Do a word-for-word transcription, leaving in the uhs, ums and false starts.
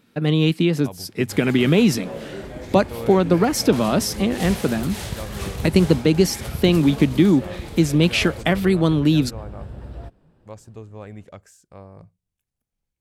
many atheists, it's, it's going to be amazing. But for the rest of us, and, and for them, I think the biggest thing we could do is make sure everyone leaves. Vlastně dost veľa iných